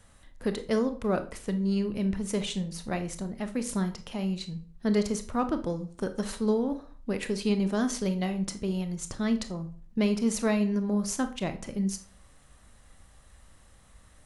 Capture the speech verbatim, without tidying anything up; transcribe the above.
could ill brook the new impositions raised on every slight occasion, and it is probable that the flaw, which was universally known to be in his title, made his reign the more subject to ins